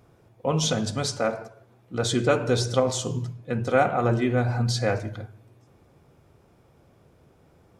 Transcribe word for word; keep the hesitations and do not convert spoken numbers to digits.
Onze anys més tard, la ciutat de Stralsund entrà a la Lliga Hanseàtica.